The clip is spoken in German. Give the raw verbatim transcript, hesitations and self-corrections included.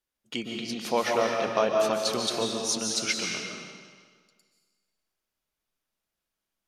gegen diesen Vorschlag der beiden Fraktionsvorsitzenden zu stimmen.